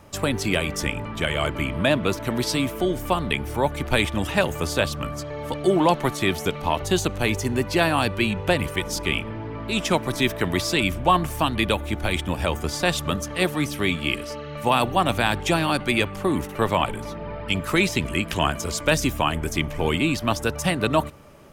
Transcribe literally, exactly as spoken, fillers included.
twenty eighteen, J I B members can receive full funding for occupational health assessments for all operatives that participate in the J I B benefit scheme. Each operative can receive one funded occupational health assessment every three years via one of our J I B approved providers. Increasingly, clients are specifying that employees must attend an occupational